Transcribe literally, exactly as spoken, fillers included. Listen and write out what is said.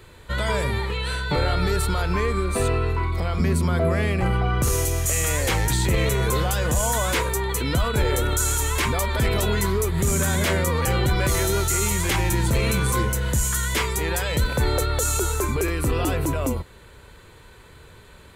But I miss my niggas, and I miss my granny. And shit, life hard, know that. Don't think that we look good out here and we make it look easy, that it's easy. It ain't. But it's life though.